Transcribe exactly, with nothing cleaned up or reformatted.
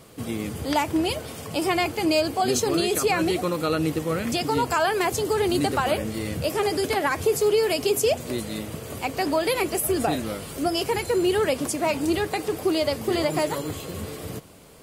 জি ল্যাকমির। এখানে একটা নেল পলিশও নিয়েছি আমি, যে কোনো কালার নিতে পারেন, যে কোনো কালার ম্যাচিং করে নিতে পারেন। এখানে দুইটা রাখি চুড়িও রেখেছি, জি জি একটা গোল্ডেন একটা সিলভার, এবং এখানে একটা মিরর রেখেছি। ভাই মিররটা একটু খুলে দেখ খুলে দেখায় না।